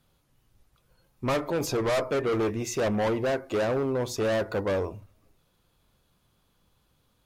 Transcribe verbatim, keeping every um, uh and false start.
Malcolm se va pero le dice a Moira que aún no se ha acabado.